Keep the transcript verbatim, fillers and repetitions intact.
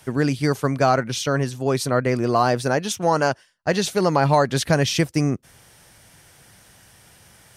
to really hear from God or discern his voice in our daily lives. And I just want to, I just feel in my heart just kind of shifting